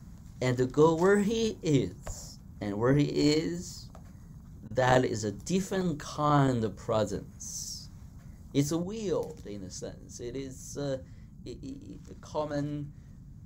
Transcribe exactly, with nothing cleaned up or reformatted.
and to go where he is. And where he is, that is a different kind of presence. It's a willed in a sense. It is uh, a common